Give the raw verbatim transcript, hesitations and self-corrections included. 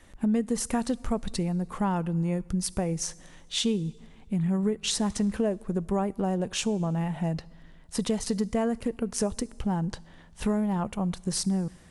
Amid the scattered property and the crowd in the open space, she, in her rich satin cloak with a bright lilac shawl on her head, suggested a delicate exotic plant thrown out onto the snow.